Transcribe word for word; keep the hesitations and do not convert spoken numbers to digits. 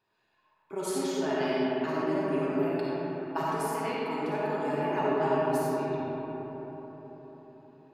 Prozesuaren alderdi horrek batez ere kontrako jarrera ugari bizi ditu.